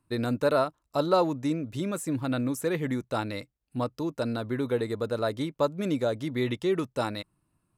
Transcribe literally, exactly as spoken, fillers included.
ನಂತರ, ಅಲ್ಲಾವುದ್ದೀನ್ ಭೀಮಸಿಂಹನನ್ನು ಸೆರೆಹಿಡಿಯುತ್ತಾನೆ ಮತ್ತು ತನ್ನ ಬಿಡುಗಡೆಗೆ ಬದಲಾಗಿ ಪದ್ಮಿನಿಗಾಗಿ ಬೇಡಿಕೆ ಇಡುತ್ತಾನೆ.